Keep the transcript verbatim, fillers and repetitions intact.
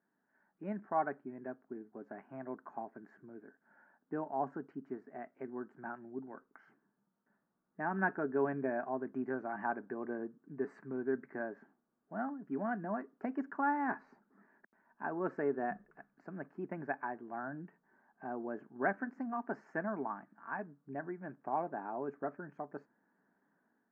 The end product you end up with was a handled coffin smoother. Bill also teaches at Edwards Mountain Woodworks. Now I'm not going to go into all the details on how to build a, the smoother because, well, if you want to know it, take his class. I will say that some of the key things that I learned uh, was referencing off a center line. I've never even thought of that. I always referenced off the